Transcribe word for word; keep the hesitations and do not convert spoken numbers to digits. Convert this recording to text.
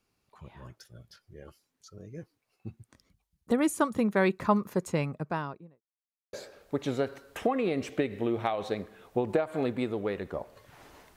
quite yeah. liked that. Yeah. So there you go. There is something very comforting about, you know, which is a twenty inch Big Blue housing will definitely be the way to go.